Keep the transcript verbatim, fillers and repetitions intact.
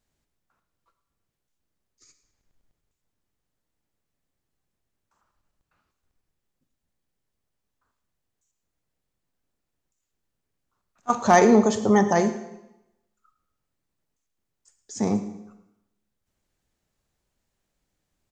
Ok, nunca experimentei. Sim.